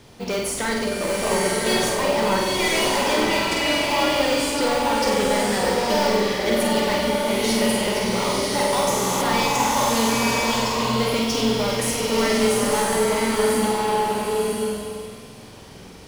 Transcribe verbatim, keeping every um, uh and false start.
I did start the protocol with this. I am on theory. I didn't get to the point, but I still want to give it another go and see if I can finish this as well. I also decided to help me complete the fifteen books for this level one.